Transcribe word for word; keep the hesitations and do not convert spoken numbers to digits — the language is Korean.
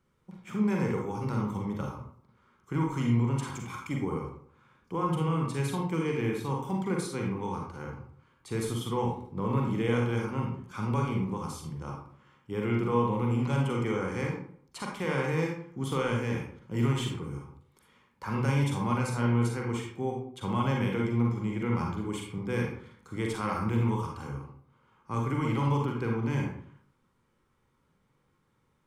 흉내내려고 한다는 겁니다. 그리고 그 인물은 자주 바뀌고요. 또한 저는 제 성격에 대해서 컴플렉스가 있는 것 같아요. 제 스스로 너는 이래야 돼 하는 강박이 있는 것 같습니다. 예를 들어 너는 인간적이어야 해, 착해야 해, 웃어야 해, 이런 식으로요. 당당히 저만의 삶을 살고 싶고 저만의 매력 있는 분위기를 만들고 싶은데 그게 잘 안 되는 것 같아요. 아, 그리고 이런 것들 때문에